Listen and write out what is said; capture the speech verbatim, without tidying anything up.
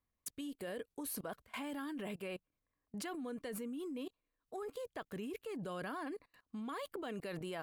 Speaker اس وقت حیران رہ گئے جب منتظمین نے ان کی تقریر کے دوران مائیک بند کر دیا۔